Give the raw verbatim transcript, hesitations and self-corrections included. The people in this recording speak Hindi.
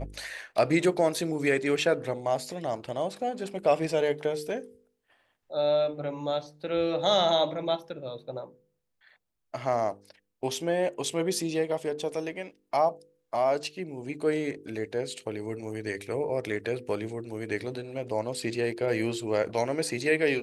अभी जो कौन सी मूवी आई थी, वो शायद ब्रह्मास्त्र नाम था ना उसका, जिसमें काफी सारे एक्टर्स थे। अ, ब्रह्मास्त्र। हाँ हाँ, ब्रह्मास्त्र था उसका नाम। हाँ, उसमें उसमें भी सीजीआई काफी अच्छा था, लेकिन आप आज की मूवी, कोई लेटेस्ट हॉलीवुड मूवी देख लो और लेटेस्ट बॉलीवुड मूवी देख लो, जिनमें दोनों सीजीआई का यूज हुआ है, दोनों में सीजीआई का